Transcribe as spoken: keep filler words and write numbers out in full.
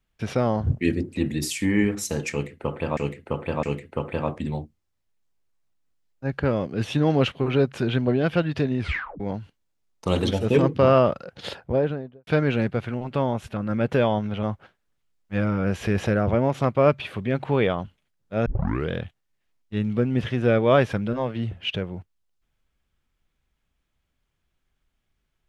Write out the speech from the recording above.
C'est ça, hein. Tu évites les blessures, ça, tu récupères plus, ra- tu récupères plus, ra- tu récupères plus rapidement. D'accord. Mais sinon, moi, je projette, j'aimerais bien faire du tennis, je trouve, hein. T'en as Je trouve déjà ça fait ou pas? sympa. Ouais, j'en ai déjà fait, mais j'en ai pas fait longtemps, hein. C'était un amateur, hein, déjà. Mais euh, c'est, ça a l'air vraiment sympa, puis il faut bien courir, hein. Là, ouais. Il y a une bonne maîtrise à avoir et ça me donne envie, je t'avoue.